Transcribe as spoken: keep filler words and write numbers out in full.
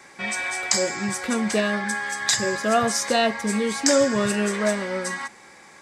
Curtains come down, chairs are all stacked and there's no one around.